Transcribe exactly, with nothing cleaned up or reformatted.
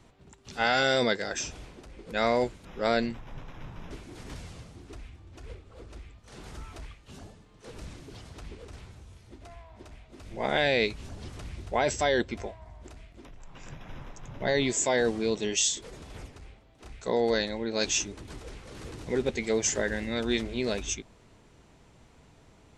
Oh my gosh. No, run. Why? Why fire people? Why are you fire wielders? Go away, nobody likes you. What about the Ghost Rider and the only reason he likes you?